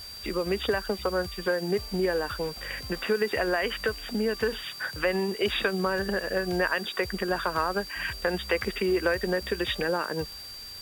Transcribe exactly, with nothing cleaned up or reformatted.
über mich lachen, sondern sie sollen mit mir lachen. Natürlich erleichtert es mir das, wenn ich schon mal eine ansteckende Lache habe, dann stecke ich die Leute natürlich schneller an.